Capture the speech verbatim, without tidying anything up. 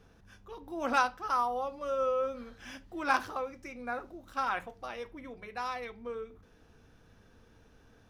ก็กูรักเขาอะมึงกูรักเขาจริงๆนะกูขาดเขาไปกูอยู่ไม่ได้อะมึง